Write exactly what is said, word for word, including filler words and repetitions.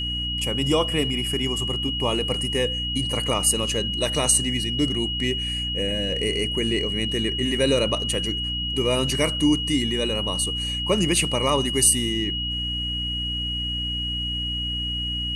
Cioè, mediocre mi riferivo soprattutto alle partite intraclasse, no? Cioè, la classe divisa in due gruppi eh, e, e quelli, ovviamente, il, il livello era basso, cioè, gio- dovevano giocare tutti, il livello era basso. Quando invece parlavo di questi